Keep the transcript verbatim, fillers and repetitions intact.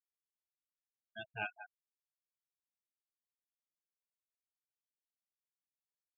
นะครับ